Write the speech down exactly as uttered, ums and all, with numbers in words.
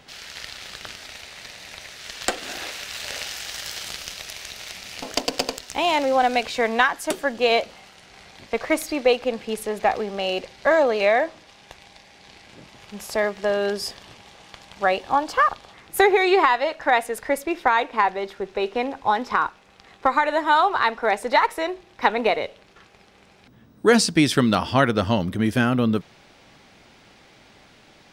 And we want to make sure not to forget the crispy bacon pieces that we made earlier and serve those right on top. So here you have it, Caressa's crispy fried cabbage with bacon on top. For Heart of the Home, I'm Caressa Jackson. Come and get it. Recipes from the Heart of the Home can be found on the